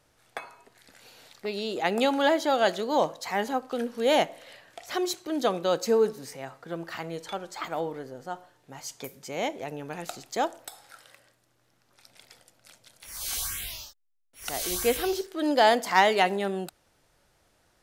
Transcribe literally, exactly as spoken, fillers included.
이 양념을 하셔가지고 잘 섞은 후에 삼십 분 정도 재워두세요. 그럼 간이 서로 잘 어우러져서 맛있게 이제 양념을 할 수 있죠. 자, 이렇게 삼십 분간 잘 양념